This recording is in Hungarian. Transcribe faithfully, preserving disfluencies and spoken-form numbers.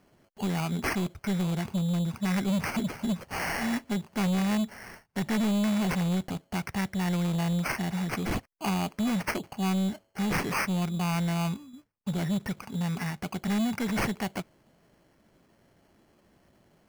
olyan szép közérek, mint mondjuk nálunk egy tanyán, de nagyon nehezen jutottak tápláló élelmiszerhez is. A piacokon elsősorban ugye a hűtők nem álltak a rendelkezésre, tehát a